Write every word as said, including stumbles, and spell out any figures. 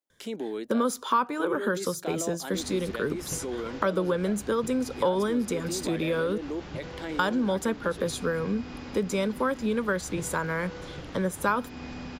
The most popular rehearsal spaces for student groups are the Women's Building's Olin Dance Studio, U D Multipurpose Room, the Danforth University Center, and the South